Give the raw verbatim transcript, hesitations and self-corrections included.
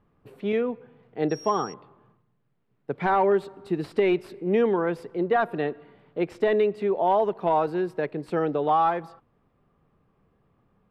few and defined. The powers to the states numerous, indefinite, extending to all the causes that concern the lives